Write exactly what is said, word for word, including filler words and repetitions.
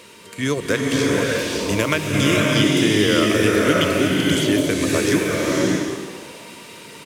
d'Alpigeois. Nina Malinier qui était avec le micro de C F M Radio.